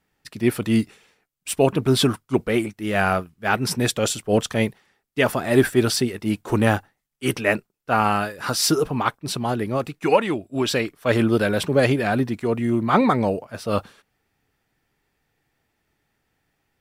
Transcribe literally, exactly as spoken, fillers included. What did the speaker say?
i det, fordi sporten er blevet så global. Det er verdens næststørste sportsgren. Derfor er det fedt at se, at det ikke kun er et land, der har siddet på magten så meget længere. Og det gjorde de jo, U S A, for helvede. Lad os nu være helt ærlige. Det gjorde de jo i mange, mange år. Altså,